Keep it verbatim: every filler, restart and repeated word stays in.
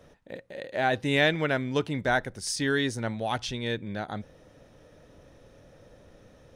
at the end, when I'm looking back at the series and I'm watching it and I'm